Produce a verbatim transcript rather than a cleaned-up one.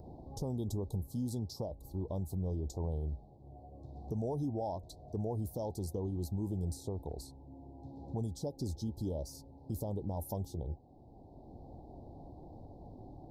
turned into a confusing trek through unfamiliar terrain. The more he walked, the more he felt as though he was moving in circles. When he checked his G P S, he found it malfunctioning.